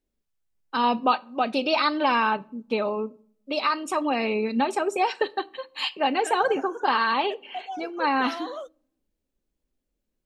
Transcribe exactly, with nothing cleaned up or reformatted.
À, bọn bọn chị đi ăn là kiểu đi ăn xong rồi nói xấu sếp. Rồi nói xấu thì không phải, nhưng mà Xấu.